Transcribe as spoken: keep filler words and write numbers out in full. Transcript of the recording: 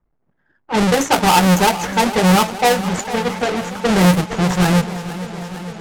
Ein besserer Ansatz scheint der Nachbau historischer Instrumente zu sein.